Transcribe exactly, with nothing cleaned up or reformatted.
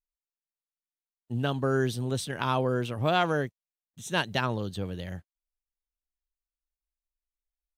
numbers and listener hours or whatever. It's not downloads over there.